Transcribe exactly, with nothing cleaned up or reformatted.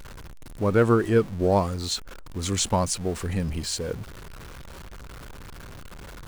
Whatever it was was responsible for him, he said.